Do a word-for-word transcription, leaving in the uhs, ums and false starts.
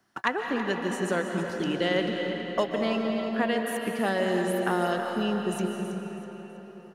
I don't think that this is our completed opening credits because uh, Queen Bazooka